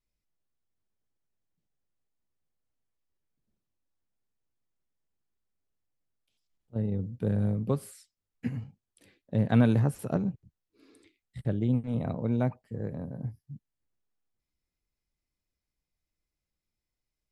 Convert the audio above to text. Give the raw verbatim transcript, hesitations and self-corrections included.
طيب آه، بص. آه، أنا اللي هسأل. خليني أقول لك. آه،